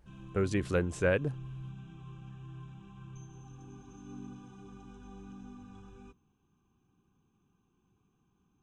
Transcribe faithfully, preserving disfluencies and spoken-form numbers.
Posey Flynn said.